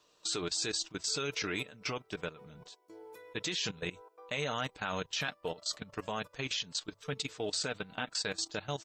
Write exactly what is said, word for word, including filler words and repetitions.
also assist with surgery and drug development. Additionally, A I-powered chatbots can provide patients with twenty-four seven access to health